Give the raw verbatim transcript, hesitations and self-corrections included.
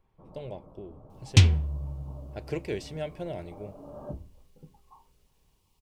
했던 것 같고, 사실 아, 그렇게 열심히 한 편은 아니고